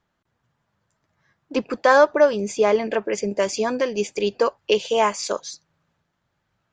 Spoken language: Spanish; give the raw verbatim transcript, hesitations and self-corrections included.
Diputado Provincial en representación del distrito Ejea-Sos.